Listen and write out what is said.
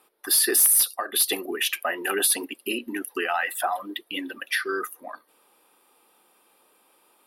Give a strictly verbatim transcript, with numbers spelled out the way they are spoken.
The cysts are distinguished by noticing the eight nuclei found in the mature form.